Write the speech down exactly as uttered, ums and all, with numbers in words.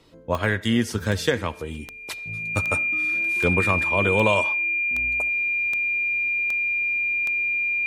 我还是第一次看线上会议，哈哈，跟不上潮流了。